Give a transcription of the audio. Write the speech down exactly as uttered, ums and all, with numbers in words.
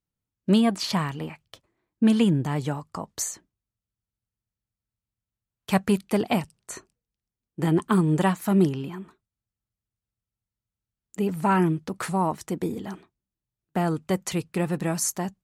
Med kärlek, Melinda Jacobs. Kapitel ett. Den andra familjen. Det är varmt och kvavt i bilen. Bältet trycker över bröstet